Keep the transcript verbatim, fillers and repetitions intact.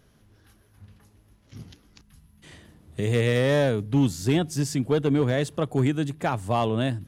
É, duzentos e cinquenta mil reais para corrida de cavalo, né?